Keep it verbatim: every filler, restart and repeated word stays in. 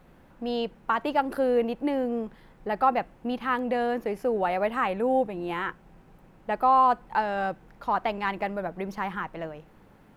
มีปาร์ตี้กลางคืนนิดนึงแล้วก็แบบมีทางเดินสวยๆเอาไว้ถ่ายรูปอย่างเงี้ยแล้วก็เอ่อขอแต่งงานกันบนแบบริมชายหาดไปเลย